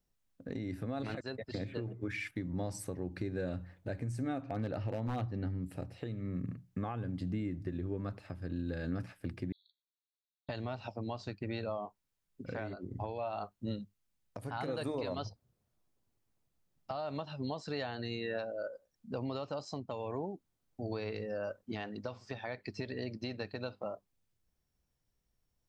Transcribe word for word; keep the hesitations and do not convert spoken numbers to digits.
اي فما ما لحقت يعني نزلتش. اشوف وش في بمصر وكذا، لكن سمعت عن الاهرامات انهم فاتحين معلم جديد اللي هو متحف ال- المتحف الكبير. المتحف المصري الكبير، اه اي فعلا هو. مم. افكر عندك ازوره. مثلا، اه المتحف المصري يعني آه، ده هم دلوقتي اصلا طوروه، ويعني ضافوا فيه حاجات كتير ايه جديده كده.